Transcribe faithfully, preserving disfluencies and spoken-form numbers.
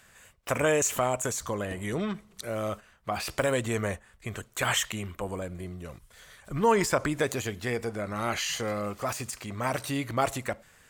Tres faces collegium vás prevedieme týmto ťažkým povolebným dňom. Mnohí sa pýtate, že kde je teda náš klasický Martík. Martíka